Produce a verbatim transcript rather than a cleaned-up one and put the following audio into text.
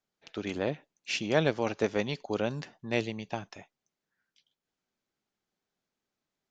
Drepturile, și ele vor deveni curând nelimitate.